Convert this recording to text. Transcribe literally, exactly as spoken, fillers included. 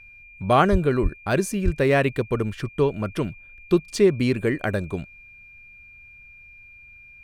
பானங்களுள் அரிசியில் தயாரிக்கப்படும் ஷுட்டோ மற்றும் துத்சே பீர்கள் அடங்கும்.